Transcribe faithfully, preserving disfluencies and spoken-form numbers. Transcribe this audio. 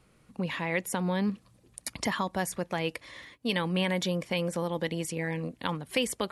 We hired someone to help us with, like, you know, managing things a little bit easier and on the Facebook